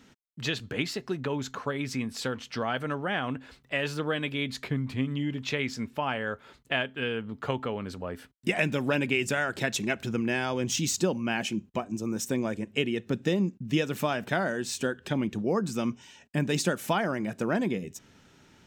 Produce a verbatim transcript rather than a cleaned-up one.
just basically goes crazy and starts driving around as the Renegades continue to chase and fire at uh, Coco and his wife. Yeah, and the Renegades are catching up to them now, and she's still mashing buttons on this thing like an idiot. But then the other five cars start coming towards them, and they start firing at the Renegades.